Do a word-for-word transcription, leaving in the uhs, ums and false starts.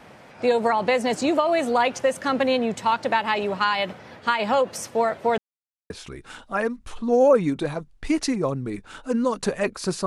the overall business. You've always liked this company, and you talked about how you had high hopes for for. I implore you to have pity on me and not to exercise